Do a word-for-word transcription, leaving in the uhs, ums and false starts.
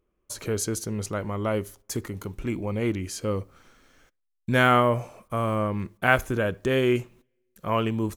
care system, it's like my life took a complete one eighty. So now, um, after that day, I only moved